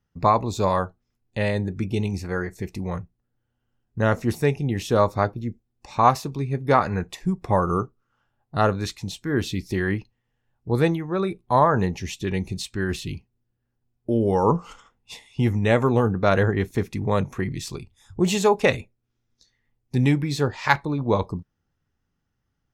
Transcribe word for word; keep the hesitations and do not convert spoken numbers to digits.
Bob Lazar, and the beginnings of Area fifty-one. Now, if you're thinking to yourself, how could you possibly have gotten a two-parter out of this conspiracy theory? Well, then you really aren't interested in conspiracy. Or you've never learned about Area fifty-one previously, which is okay. The newbies are happily welcome.